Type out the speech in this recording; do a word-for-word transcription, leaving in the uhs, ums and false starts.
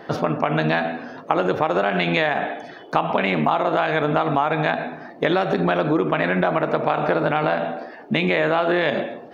Investment பண்ணுங்கள். அல்லது ஃபர்தராக நீங்கள் கம்பெனி மாறுறதாக இருந்தால் மாறுங்க. எல்லாத்துக்கும் மேலே குரு பன்னிரெண்டாம் இடத்தை பார்க்கறதுனால நீங்கள் ஏதாவது